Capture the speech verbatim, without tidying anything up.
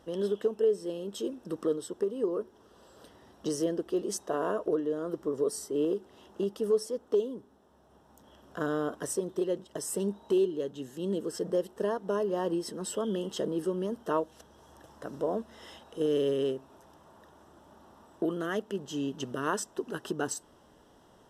menos do que um presente do plano superior, dizendo que ele está olhando por você e que você tem a, a, centelha, a centelha divina e você deve trabalhar isso na sua mente, a nível mental, tá bom? É, o naipe de, de basto, aqui basto,